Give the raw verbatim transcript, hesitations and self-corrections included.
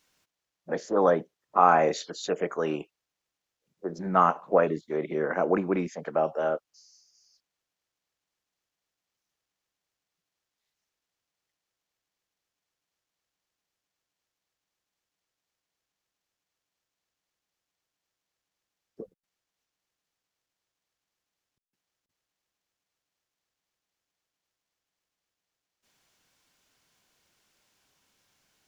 And I feel like I specifically is not quite as good here. How, what do you, what do you think about that?